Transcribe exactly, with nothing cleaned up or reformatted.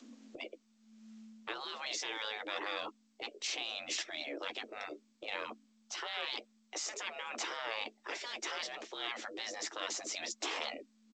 I love what you said earlier about how it changed for you. Like, it, you know, Ty, since I've known Ty, I feel like Ty's been flying for business class since he was ten.